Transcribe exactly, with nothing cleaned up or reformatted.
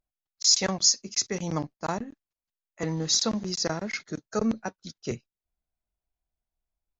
Science expérimentale, elle ne s'envisage que comme appliquée.